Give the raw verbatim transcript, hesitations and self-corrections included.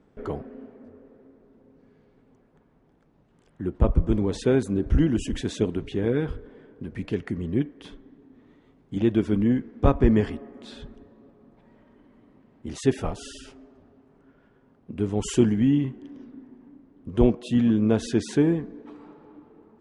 Quand le pape Benoît seize n'est plus le successeur de Pierre depuis quelques minutes, il est devenu pape émérite. Il s'efface devant celui dont il n'a cessé